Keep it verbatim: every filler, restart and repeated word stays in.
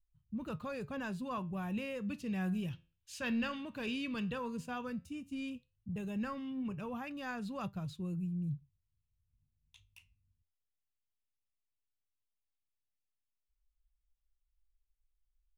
muka kawai kana zuwa Gwale Bitinariya. Sannan muka yi Mandawari sabon titi daga nan mu ɗau hanya zuwa kasuwar Rimi.